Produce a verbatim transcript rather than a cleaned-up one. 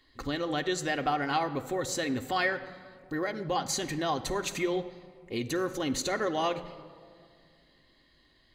Clint alleges that about an hour before setting the fire, Brereton bought Centinela torch fuel, a Duraflame starter log,